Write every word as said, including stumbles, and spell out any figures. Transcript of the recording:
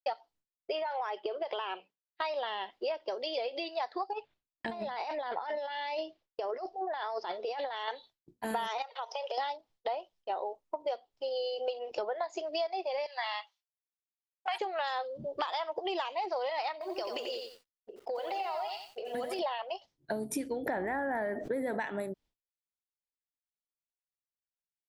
việc, đi ra ngoài kiếm việc làm, hay là ý là kiểu đi đấy đi nhà thuốc ấy, à. hay là em làm online, kiểu lúc nào rảnh thì em làm, à. và em học thêm tiếng Anh. Đấy, kiểu công việc thì mình kiểu vẫn là sinh viên ấy, thế nên là nói chung là bạn em cũng đi làm hết rồi, nên là em cũng kiểu bị, bị cuốn theo ấy, bị muốn đi làm ấy. Ừ, chị cũng cảm giác là bây giờ bạn mình